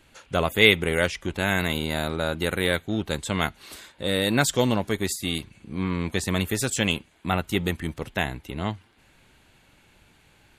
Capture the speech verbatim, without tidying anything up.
dalla febbre, i rash cutanei alla diarrea acuta, insomma, eh, nascondono poi questi, mh, queste manifestazioni malattie ben più importanti, no?